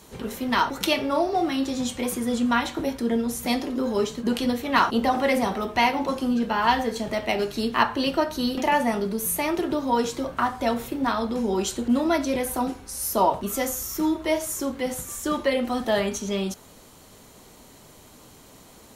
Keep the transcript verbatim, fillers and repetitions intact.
pro final, porque normalmente a gente precisa de mais cobertura no centro do rosto do que no final. Então, por exemplo, eu pego um pouquinho de base, eu te até pego aqui, aplico aqui, trazendo do centro do rosto até o final do rosto, numa direção só. Isso é super, super, super importante, gente.